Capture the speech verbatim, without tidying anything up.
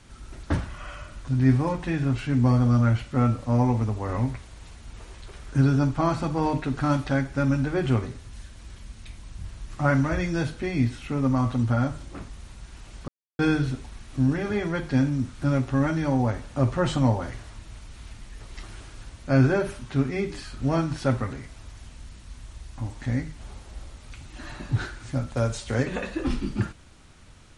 The devotees of Sri Bhagavan are spread all over the world. It is impossible to contact them individually. I'm writing this piece through the mountain path, but it is really written in a perennial way, a personal way, as if to each one separately. Okay? Got that straight?